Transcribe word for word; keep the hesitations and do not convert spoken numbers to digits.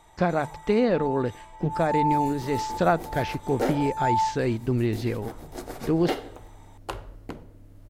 caracterul cu care ne-a înzestrat ca și copiii ai săi Dumnezeu.